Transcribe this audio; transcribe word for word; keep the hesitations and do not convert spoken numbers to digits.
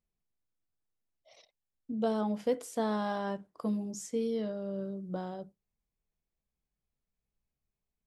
Bah, en fait, ça a commencé, heu, bah